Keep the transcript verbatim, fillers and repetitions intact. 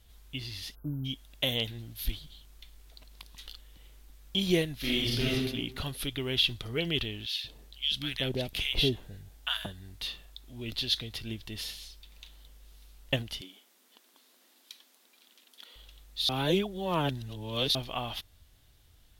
is E N V. E N V is basically configuration parameters used by the application, and we're just going to leave this empty. So I want was of our